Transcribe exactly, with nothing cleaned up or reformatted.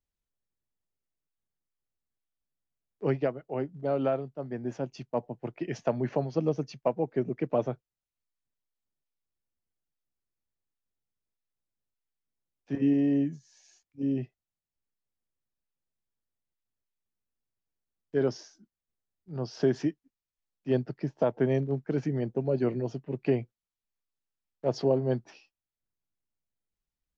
Oiga, me- hoy me hablaron también de salchipapa porque está muy famosa la salchipapa, ¿o qué es lo que pasa? Sí, sí, pero s- no sé si siento que está teniendo un crecimiento mayor, no sé por qué, casualmente.